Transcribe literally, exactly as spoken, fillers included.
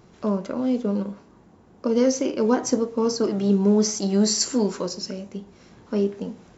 oh that one I don't know oh they'll say what superpowers would be most useful for society what you think